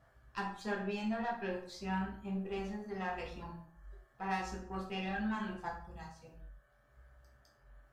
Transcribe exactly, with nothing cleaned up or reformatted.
absorbiendo la producción empresas de la región para su posterior manufacturación.